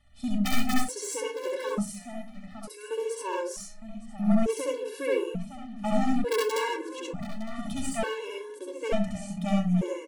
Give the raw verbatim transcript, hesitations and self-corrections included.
He begs to set the custom to his house, and we set him free, and we command him, kiss our hands and thanks again there.